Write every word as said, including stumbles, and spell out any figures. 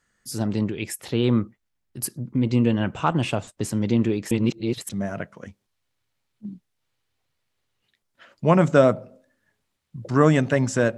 zusammen, den du extrem, mit dem du in einer Partnerschaft bist und mit dem du extrem nicht lebst. Systematically. One of the brilliant things that